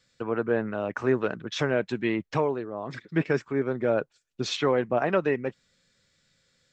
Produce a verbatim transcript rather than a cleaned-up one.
it would have been uh, Cleveland, which turned out to be totally wrong because Cleveland got destroyed. But I know they